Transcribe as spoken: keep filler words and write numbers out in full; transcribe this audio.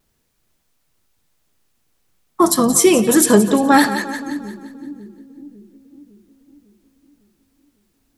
哦，重庆不是成都吗？